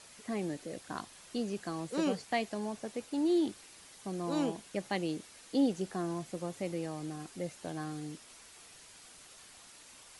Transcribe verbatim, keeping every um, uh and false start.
タイムというかいい時間を過ごしたいと思った時に、うん、その、うん、やっぱりいい時間を過ごせるようなレストラン